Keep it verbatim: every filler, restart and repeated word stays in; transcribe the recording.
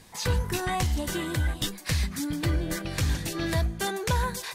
친구의 얘기